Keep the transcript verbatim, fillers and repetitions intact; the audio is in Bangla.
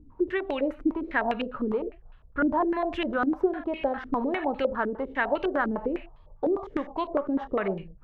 পরিস্থিতি স্বাভাবিক হলে প্রধানমন্ত্রী জনসনকে তার সময় মতো ভারতে স্বাগত জানাতে ঔৎসুক্য প্রকাশ করেন।